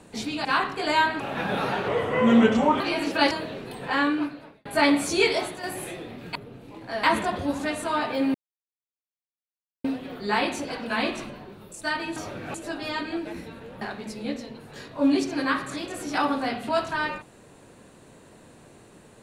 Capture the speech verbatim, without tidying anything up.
Schwiegergarten gelernt. Eine Methode. Die sich vielleicht, ähm, sein Ziel ist es, äh, erster Professor in Light at Night Studies zu werden, äh, ambitioniert. Um Licht in der Nacht dreht es sich auch in seinem Vortrag